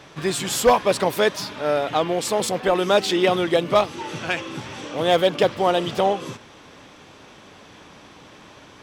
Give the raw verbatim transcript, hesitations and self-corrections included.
Déçu ce soir parce qu'en fait, euh, à mon sens, on perd le match et hier ne le gagne pas. Ouais. On est à vingt-quatre points à la mi-temps.